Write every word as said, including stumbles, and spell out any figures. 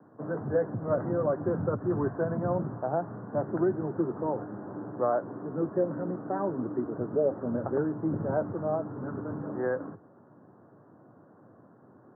This section right here, like this up here we're standing on, uh-huh. that's original to the car. Right. There's no telling how many thousands of people have walked on that very piece, astronauts and everything else. Yeah.